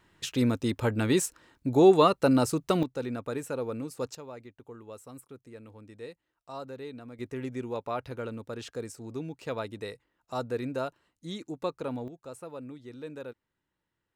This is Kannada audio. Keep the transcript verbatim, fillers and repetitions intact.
ಶ್ರೀಮತಿ ಫಡ್ನವಿಸ್, ಗೋವಾ ತನ್ನ ಸುತ್ತಮುತ್ತಲಿನ ಪರಿಸರವನ್ನು ಸ್ವಚ್ಛವಾಗಿಟ್ಟುಕೊಳ್ಳುವ ಸಂಸ್ಕೃತಿಯನ್ನು ಹೊಂದಿದೆ, ಆದರೆ ನಮಗೆ ತಿಳಿದಿರುವ ಪಾಠಗಳನ್ನು ಪರಿಷ್ಕರಿಸುವುದು ಮುಖ್ಯವಾಗಿದೆ, ಆದ್ದರಿಂದ ಈ ಉಪಕ್ರಮವು ಕಸವನ್ನು ಎಲ್ಲೆಂದರಲ್ಲಿ